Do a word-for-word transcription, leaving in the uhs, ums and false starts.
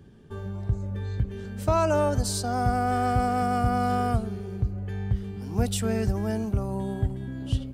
Follow the sun, and which way the wind blows.